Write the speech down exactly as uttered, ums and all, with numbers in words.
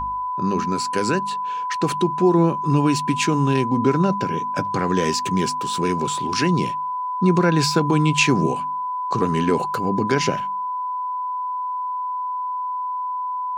Нужно сказать, что в ту пору новоиспеченные губернаторы, отправляясь к месту своего служения, не брали с собой ничего, кроме легкого багажа.